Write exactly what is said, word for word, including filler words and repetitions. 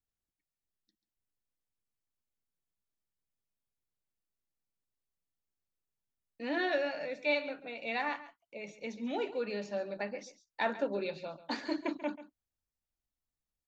No, no, no, es que me- me- era, es, es muy curioso, me parece harto curioso.